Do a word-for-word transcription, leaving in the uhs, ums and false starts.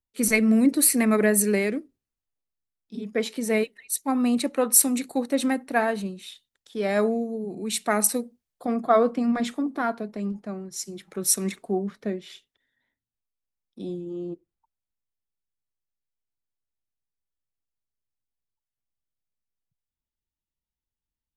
Pesquisei muito o cinema brasileiro e pesquisei principalmente a produção de curtas-metragens, que é o, o espaço com o qual eu tenho mais contato até então, assim, de produção de curtas. E